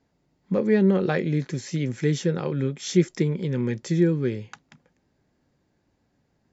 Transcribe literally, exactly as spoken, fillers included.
but we are not likely to see inflation outlook shifting in A material way